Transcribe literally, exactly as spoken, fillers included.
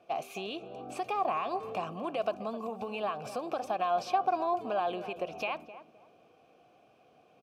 Gak sih? Sekarang, kamu dapat menghubungi langsung personal shoppermu melalui fitur chat.